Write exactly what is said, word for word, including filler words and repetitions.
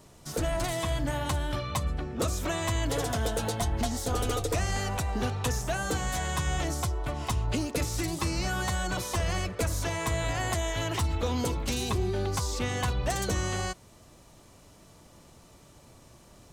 Frena, nos frena, solo quédate esta vez. Y que sin ti yo ya no sé qué hacer, como quisiera tener.